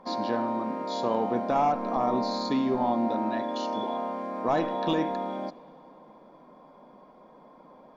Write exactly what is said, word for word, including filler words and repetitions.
ladies and gentlemen. So with that, I'll see you on the next one. Right click